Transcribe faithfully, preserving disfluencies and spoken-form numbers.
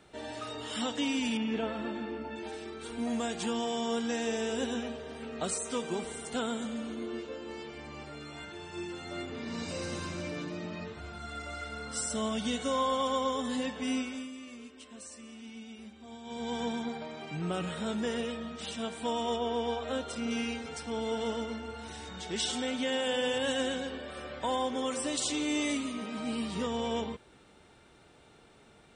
حقیرم تو مجاله از تو گفتن، سایگاه بی کسی ها، مرهم شفاعتی تو، چشمه آمرزشی یا